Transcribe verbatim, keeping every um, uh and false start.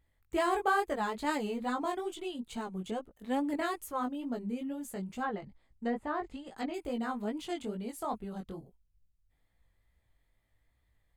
ત્યારબાદ રાજાએ રામાનુજની ઈચ્છા મુજબ રંગનાથસ્વામી મંદિરનું સંચાલન દસારથી અને તેના વંશજોને સોંપ્યું હતું.